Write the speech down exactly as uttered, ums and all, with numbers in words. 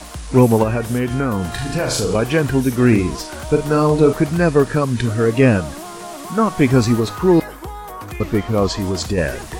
Romola had made known to Tessa by gentle degrees that Naldo could never come to her again, not because he was cruel, but because he was dead.